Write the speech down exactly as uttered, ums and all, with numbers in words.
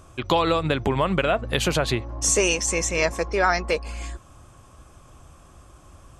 el colon, del pulmón, ¿verdad? Eso es así. Sí, sí, sí, efectivamente.